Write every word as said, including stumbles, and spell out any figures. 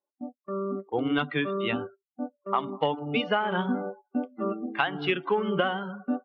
Una cuffia un po' bizzarra che circonda